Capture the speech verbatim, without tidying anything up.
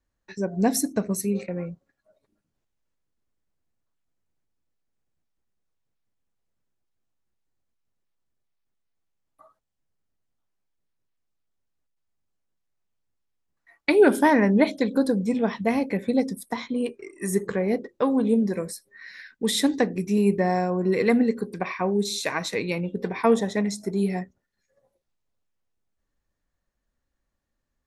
لحظة بنفس التفاصيل كمان. أيوة فعلا، ريحة الكتب دي لوحدها كفيلة تفتح لي ذكريات أول يوم دراسة، والشنطة الجديدة والأقلام اللي كنت بحوش عشان يعني كنت بحوش عشان أشتريها.